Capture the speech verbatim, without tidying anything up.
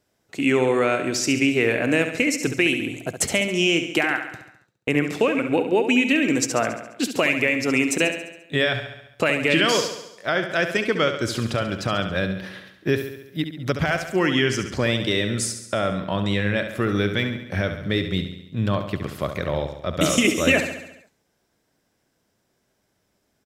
Look at your, uh, your C V here, and there appears to be a ten-year gap in employment. What, what were you doing in this time? Just playing games on the internet? Yeah. Playing games? Do you know, I, I think about this from time to time, and if you, the past four years of playing games um, on the internet for a living have made me not give a fuck at all about, like... yeah.